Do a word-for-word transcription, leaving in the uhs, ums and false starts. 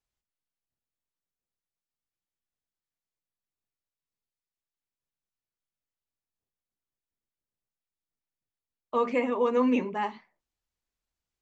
OK，我能明白。